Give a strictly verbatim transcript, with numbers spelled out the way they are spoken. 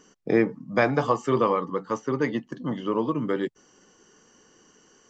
E, bende hasır da vardı. Bak hasırı da getireyim mi? Güzel olur mu böyle?